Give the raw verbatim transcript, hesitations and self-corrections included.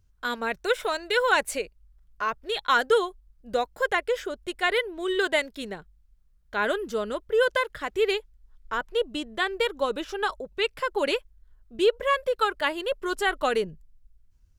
আমার তো সন্দেহ আছে আপনি আদৌ দক্ষতাকে সত্যিকারের মূল্য দেন কিনা, কারণ জনপ্রিয়তার খাতিরে আপনি বিদ্বানদের গবেষণা উপেক্ষা করে বিভ্রান্তিকর কাহিনী প্রচার করেন।